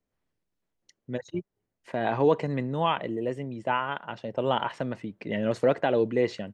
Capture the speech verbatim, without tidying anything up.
ماشي. فهو كان من النوع اللي لازم يزعق عشان يطلع احسن ما فيك، يعني لو اتفرجت على وبلاش يعني.